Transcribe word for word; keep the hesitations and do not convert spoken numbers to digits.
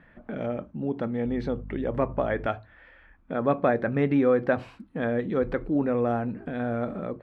muutamia niin sanottuja vapaita, vapaita medioita, joita kuunnellaan